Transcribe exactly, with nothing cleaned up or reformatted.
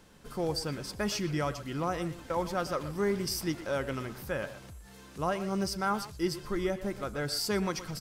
Of course, um, especially with the R G B lighting, it also has that really sleek ergonomic fit. Lighting on this mouse is pretty epic, like there is so much custom